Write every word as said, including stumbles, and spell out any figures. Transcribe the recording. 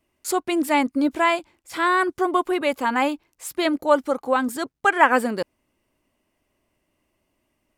Shopping जायेन्टनिफ्राय सानफ्रोमबो फैबाय थानाय स्पेम कलफोरखौ आं जोबोद रागा जोंदों।